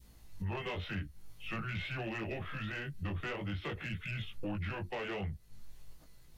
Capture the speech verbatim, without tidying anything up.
menacé. Celui-ci aurait refusé de faire des sacrifices au dieu Payan.